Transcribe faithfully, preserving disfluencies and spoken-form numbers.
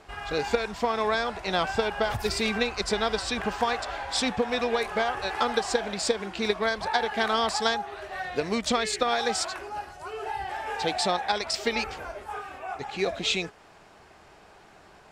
So the third and final round in our third bout this evening. It's another super fight, super middleweight bout at under seventy-seven kilograms. Adekan Arslan, the Muay Thai stylist, takes on Alex Philippe, the Kyokushin